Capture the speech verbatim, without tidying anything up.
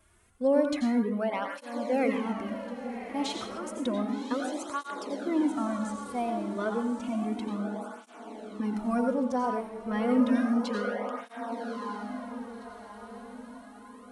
Laura turned and went out, feeling very happy. And as she closed the door, Elsie's papa took her in his arms, saying in loving, tender tones, "My poor little daughter, my own darling child."